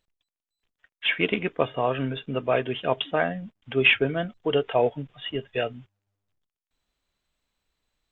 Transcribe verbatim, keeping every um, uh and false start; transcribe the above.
Schwierige Passagen müssen dabei durch Abseilen, Durchschwimmen oder Tauchen passiert werden.